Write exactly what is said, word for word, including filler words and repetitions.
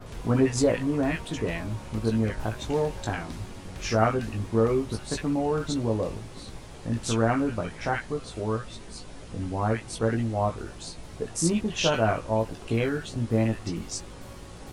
when as yet New Amsterdam was a mere pastoral town, shrouded in groves of sycamores and willows, and surrounded by trackless forests and wide-spreading waters that seemed to shut out all the cares and vanities